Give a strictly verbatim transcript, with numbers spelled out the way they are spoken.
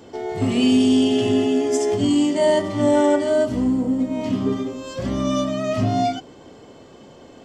Risque d'être loin de vous.